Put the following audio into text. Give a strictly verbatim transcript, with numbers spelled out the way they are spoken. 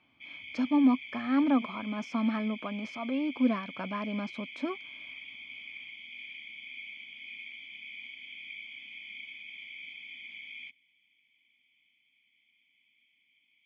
जब म काम र घरमा सम्हाल्नुपर्ने सबै कुराहरूका बारेमा सोच्छु,